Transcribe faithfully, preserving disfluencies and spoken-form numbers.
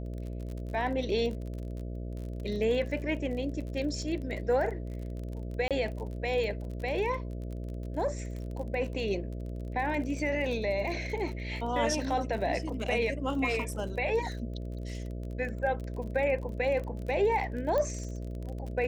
باعمل إيه؟ اللي هي فكرة إن أنتِ بتمشي بمقدار كوباية، كوباية، كوباية، نُص، كوبايتين، فاهمة؟ دي سر ال آه، سر عشان ما الخلطة بقى، تفقديش كوباية، المقادير مهما كوباية، حصل. كوباية، بالضبط، كوباية، كوباية، كوباية، نُص، وكوبايتين.